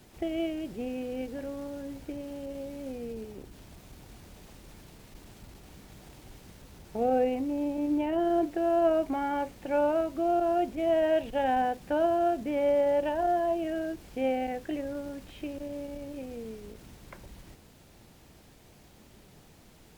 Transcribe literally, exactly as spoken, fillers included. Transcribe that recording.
сиди, грузи. Ой, меня дома строго держат, обирают все ключи.